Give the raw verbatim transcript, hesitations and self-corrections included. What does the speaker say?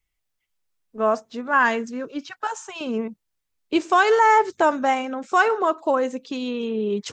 Gosto demais, viu? E tipo assim, e foi leve também, não foi uma coisa que,